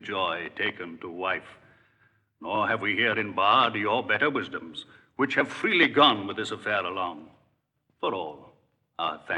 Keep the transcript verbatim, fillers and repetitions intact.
joy taken to wife. Nor have we here in Bard your better wisdoms, which have freely gone with this affair along. For all our thanks.